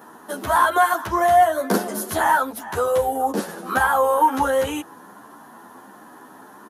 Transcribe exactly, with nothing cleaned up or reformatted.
Goodbye, my friend, it's time to go my own way.